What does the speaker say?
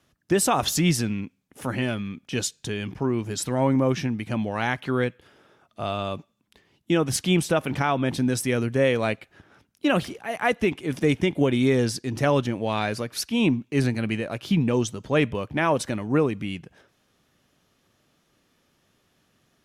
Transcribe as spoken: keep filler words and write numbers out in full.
this offseason for him, just to improve his throwing motion, become more accurate. Uh, you know, the scheme stuff, and Kyle mentioned this the other day, like, you know, he, I, I think if they think what he is intelligent-wise, like, scheme isn't going to be that. Like, he knows the playbook. Now it's going to really be the,